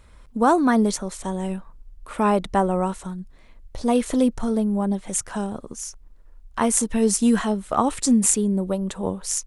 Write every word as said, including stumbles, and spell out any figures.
"Well, my little fellow," cried Bellerophon, playfully pulling one of his curls, "I suppose you have often seen the winged horse,